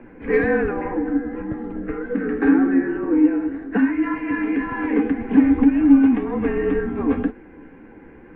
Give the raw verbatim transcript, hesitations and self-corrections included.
Aleluya. Ay, ay, ay, ay. Recuerdo un momento.